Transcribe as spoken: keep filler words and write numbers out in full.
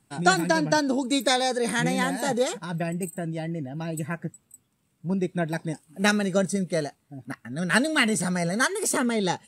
ತಂದ್ ತಂದ್ ತಂದ್ ಹೋಗ್ದಿತ್ತಾಳೆ ಅದ್ರ ಹಣೆ ಅಂತದೆ ಆ ಬ್ಯಾಂಡಿಗೆ ತಂದು ಎಣ್ಣಿನ ಮಾಯಿಗೆ ಹಾಕತ್ ಮುಂದಕ್ಕೆ ನಡ್ಲಾಕ್ ನಮ್ಮ ಮನೆಗೆ ಗಂಡಸಿನ ಕೇಳ ನಾನು ನನಗೆ ಮಾಡಿ ಸಮಯ ಇಲ್ಲ ನನಗೆ ಸಮಯ ಇಲ್ಲ